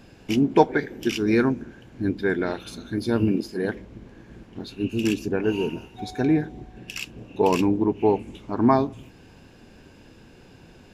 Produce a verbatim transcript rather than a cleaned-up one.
un tope que se dieron entre las agencias ministeriales, las agencias ministeriales de la Fiscalía, con un grupo armado